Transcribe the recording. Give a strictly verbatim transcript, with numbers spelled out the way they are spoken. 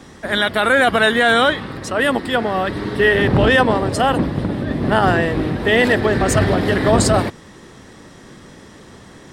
En la carrera para el día de hoy, sabíamos que íbamos a, que podíamos avanzar. Nada, en T N puede pasar cualquier cosa.